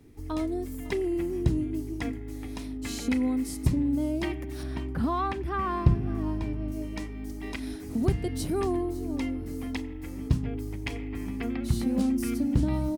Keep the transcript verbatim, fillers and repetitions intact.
on a theme. She wants to make contact with the truth. She wants to know.